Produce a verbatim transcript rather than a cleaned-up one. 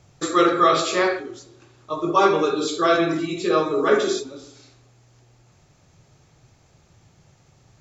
spread across chapters of the Bible that describe in detail the righteousness